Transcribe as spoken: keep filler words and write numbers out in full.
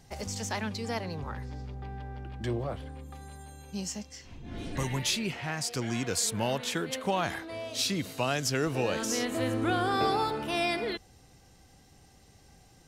It's just I don't do that anymore. Do what? Music. But when she has to lead a small church choir, she finds her voice.